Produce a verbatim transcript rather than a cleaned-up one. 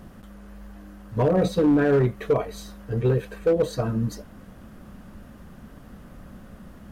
Morrison married twice and left four sons